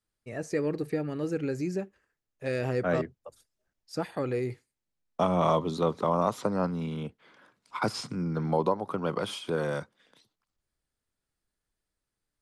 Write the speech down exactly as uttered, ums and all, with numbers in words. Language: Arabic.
يعني اسيا برضو فيها مناظر لذيذة. آه هيبقى ايوه. ألطف. صح ولا ايه؟ اه، آه، بالظبط. أو انا اصلا يعني حاسس ان الموضوع ممكن ما يبقاش